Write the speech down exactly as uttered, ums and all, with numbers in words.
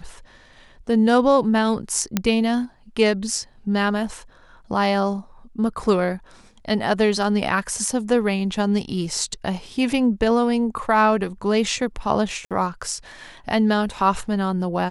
The noble Mounts Dana, Gibbs, Mammoth, Lyell, McClure, and others on the axis of the range on the east, a heaving, billowing crowd of glacier-polished rocks, and Mount Hoffman on the west.